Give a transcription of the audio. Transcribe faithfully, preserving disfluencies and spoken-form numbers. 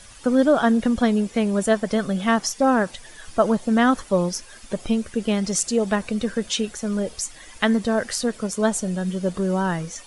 The little uncomplaining thing was evidently half-starved, but with the mouthfuls, the pink began to steal back into her cheeks and lips, and the dark circles lessened under the blue eyes.